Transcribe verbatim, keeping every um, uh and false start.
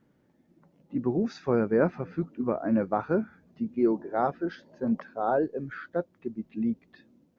Die Berufsfeuerwehr verfügt über eine Wache, die geografisch zentral im Stadtgebiet liegt.